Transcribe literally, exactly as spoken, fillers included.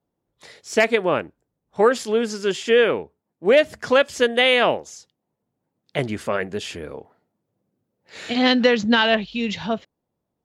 Second one, horse loses a shoe with clips and nails, and you find the shoe. And there's not a huge hoof